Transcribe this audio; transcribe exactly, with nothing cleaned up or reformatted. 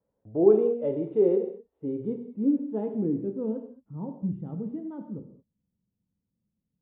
Bowling एलीचेर सेगीत तीन strike मेळटकच हांव पिशा भशेन नाचलों.